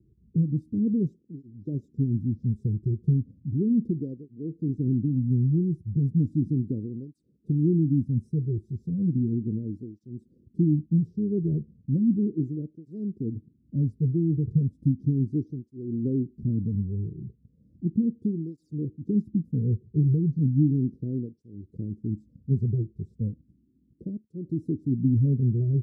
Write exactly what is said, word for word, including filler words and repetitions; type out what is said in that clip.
It established Gus Transition Center to bring together workers and their unions, businesses and governments, communities and civil society organizations to ensure that labor is represented as the world attempts to transition to a low-carbon world. I talked to Miz Smith just before a major U N climate change conference was about to start. COP twenty-six will be held in Glasgow